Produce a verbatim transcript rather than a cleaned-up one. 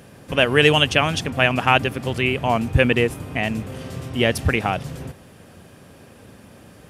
People that really want a challenge can play on the hard difficulty on permadeath, and yeah, it's pretty hard.